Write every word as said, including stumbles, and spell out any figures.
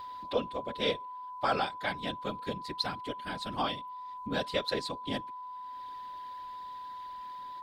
ต้นทั่วประเทศภาระการเรียนเพิ่มขึ้น สิบสามจุดห้า ส่วนร้อยเมื่อเทียบใส่ศกเรียน